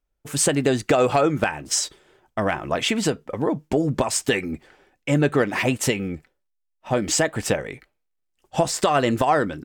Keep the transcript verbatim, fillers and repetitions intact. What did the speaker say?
for sending those go home vans around. Like, she was a, a real ball-busting, immigrant-hating Home Secretary. Hostile environment